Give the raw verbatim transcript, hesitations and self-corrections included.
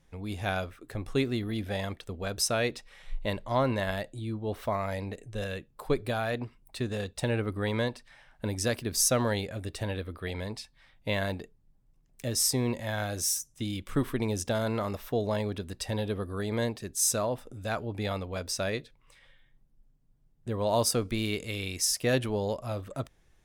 We have completely revamped the website, and on that you will find the quick guide to the tentative agreement, an executive summary of the tentative agreement, and as soon as the proofreading is done on the full language of the tentative agreement itself, that will be on the website. There will also be a schedule of up